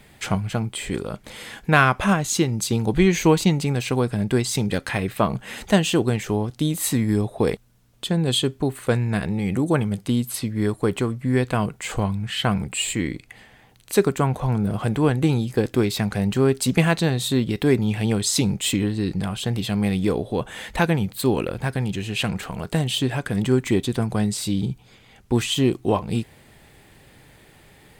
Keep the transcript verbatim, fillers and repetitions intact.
床上去了。哪怕现今，我必须说现今的社会可能对性比较开放，但是我跟你说，第一次约会真的是不分男女，如果你们第一次约会就约到床上去，这个状况呢，很多人另一个对象可能就会，即便他真的是也对你很有兴趣，就是你知道身体上面的诱惑，他跟你做了，他跟你就是上床了，但是他可能就会觉得这段关系不是往一